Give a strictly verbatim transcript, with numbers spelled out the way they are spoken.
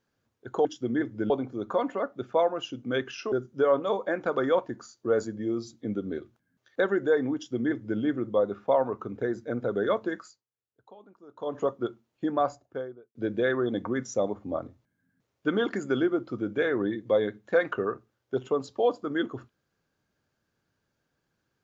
According to the milk, according to the contract, the farmer should make sure that there are no antibiotics residues in the milk. Every day in which the milk delivered by the farmer contains antibiotics, according to the contract, the, he must pay the, the dairy an agreed sum of money. The milk is delivered to the dairy by a tanker that transports the milk of